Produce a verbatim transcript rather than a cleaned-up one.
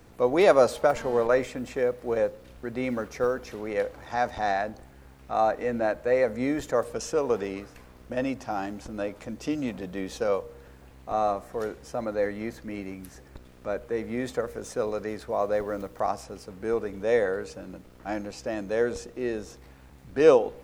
But we have a special relationship with Redeemer Church, we have had, uh, in that they have used our facilities many times, and they continue to do so uh, for some of their youth meetings. But they've used our facilities while they were in the process of building theirs, and I understand theirs is built